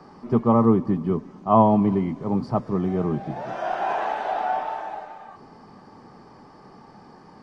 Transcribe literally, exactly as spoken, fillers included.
করার ঐতিহ্য আওয়ামী লীগ এবং ছাত্রলীগের ঐতিহ্য।